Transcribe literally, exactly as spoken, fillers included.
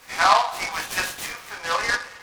Hell, he was just too familiar.